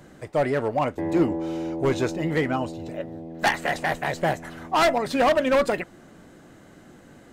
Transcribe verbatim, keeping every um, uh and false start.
I thought he ever wanted to do was just Yngwie Malmsteen's head. Fast, fast, fast, fast, fast. I want to see how many notes I can...